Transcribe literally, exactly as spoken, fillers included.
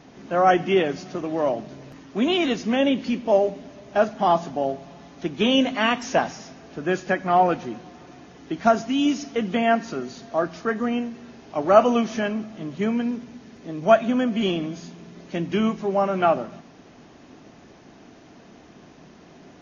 their ideas to the world. We need as many people as possible to gain access to this technology, because these advances are triggering a revolution in human, in what human beings can do for one another.